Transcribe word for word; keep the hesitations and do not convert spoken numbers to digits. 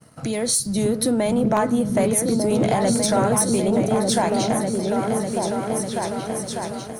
appears due to many body effects between electrons being the attraction.